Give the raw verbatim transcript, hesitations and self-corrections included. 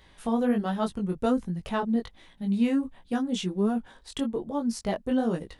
Father and my husband were both in the cabinet, and you, young as you were, stood but one step below it.